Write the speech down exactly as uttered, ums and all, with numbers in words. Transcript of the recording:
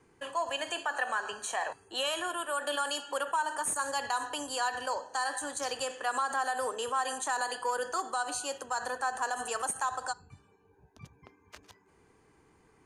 వినతి పత్రం అందించారు. ఏలూరు రోడ్డులోని పురపాలక సంఘ డంపింగ్ యార్డులో తరచూ జరిగే ప్రమాదాలను నివారించాలని కోరుతూ భవిష్యత్తు భద్రతా దళం వ్యవస్థాపక